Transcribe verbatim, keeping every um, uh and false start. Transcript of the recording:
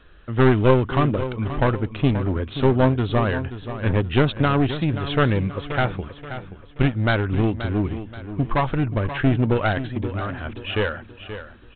A very loyal conduct on the part of a king who had so long desired, and had just now received the surname of Catholic. But it mattered little to Louis, who profited by treasonable acts he did not have to share.